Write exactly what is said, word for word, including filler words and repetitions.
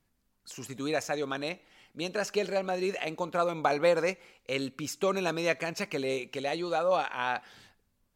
sustituir a Sadio Mané, mientras que el Real Madrid ha encontrado en Valverde el pistón en la media cancha que le, que le ha ayudado a, a